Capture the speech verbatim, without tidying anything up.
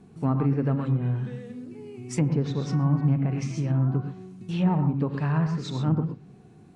Com a brisa da manhã, senti as suas mãos me acariciando e ao me tocar, sussurrando